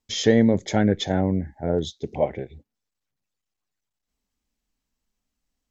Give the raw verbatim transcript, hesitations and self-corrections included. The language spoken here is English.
The shame of Chinatown has departed.